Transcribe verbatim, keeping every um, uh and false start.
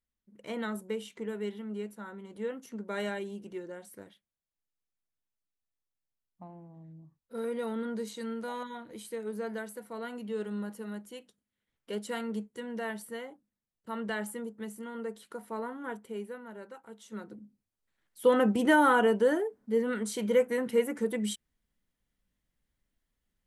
En az beş kilo veririm diye tahmin ediyorum. Çünkü bayağı iyi gidiyor dersler. Allah. Öyle, onun dışında işte özel derse falan gidiyorum, matematik. Geçen gittim derse, tam dersin bitmesine on dakika falan var, teyzem aradı, açmadım. Sonra bir daha aradı, dedim şey direkt dedim teyze kötü bir